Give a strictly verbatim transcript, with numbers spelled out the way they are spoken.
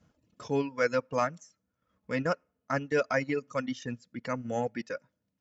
Cold weather plants, when not under ideal conditions, become more bitter.